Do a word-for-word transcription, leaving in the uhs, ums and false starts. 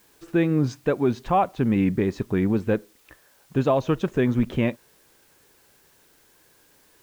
Things that was taught to me basically was that there's all sorts of things we can't